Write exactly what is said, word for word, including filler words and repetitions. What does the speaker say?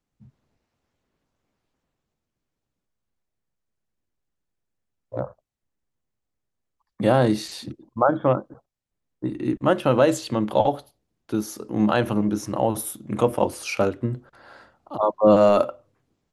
Ja, ja ich manchmal, manchmal weiß ich, man braucht das, um einfach ein bisschen aus, den Kopf auszuschalten. Aber